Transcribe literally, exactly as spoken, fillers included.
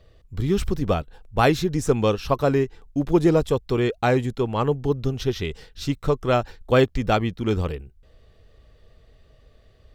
বৃহস্পতিবার বাইশে ডিসেম্বর সকালে উপজেলা চত্বরে আয়োজিত মানববন্ধন শেষে শিক্ষকরা কয়েকটি দাবি তুলে ধরেন